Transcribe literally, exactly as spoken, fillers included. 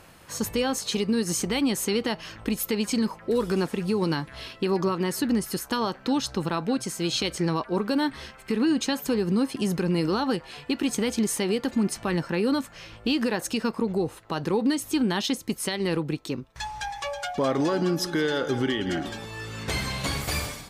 Состоялось очередное заседание Совета представительных органов региона. Его главной особенностью стало то, что в работе совещательного органа впервые участвовали вновь избранные главы и председатели советов муниципальных районов и городских округов. Подробности в нашей специальной рубрике. Парламентское время.